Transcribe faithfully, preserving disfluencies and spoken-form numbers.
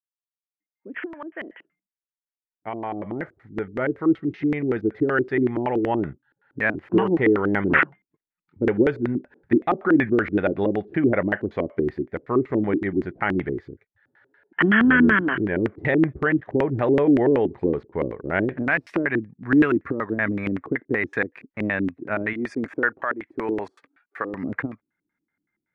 Which one was it? Uh, my, the very first machine was the T R S eighty Model one. Yeah, four K oh. RAM. But it wasn't the upgraded version of that. The level two had a Microsoft Basic. The first one was it was a tiny Basic. And, you know, ten print quote hello world close quote, right? And I started really programming in Quick Basic and uh, using third party tools from a company